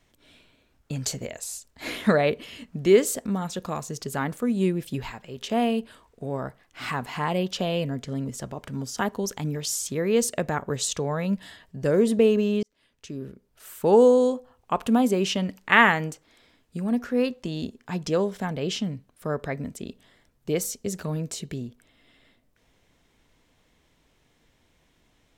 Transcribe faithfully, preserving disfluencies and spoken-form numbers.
into this, right? This masterclass is designed for you if you have H A or have had H A and are dealing with suboptimal cycles and you're serious about restoring those babies to full optimization and you want to create the ideal foundation for a pregnancy. This is going to be